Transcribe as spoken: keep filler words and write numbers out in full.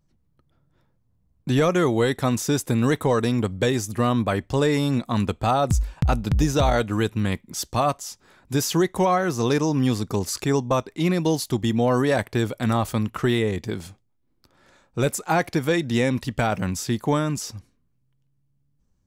The other way consists in recording the bass drum by playing on the pads at the desired rhythmic spots. This requires a little musical skill but enables to be more reactive and often creative. Let's activate the empty pattern sequence.